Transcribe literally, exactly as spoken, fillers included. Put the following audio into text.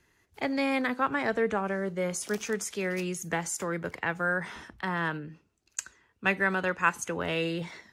And then I got my other daughter this Richard Scarry's Best Storybook Ever. Um, my grandmother passed away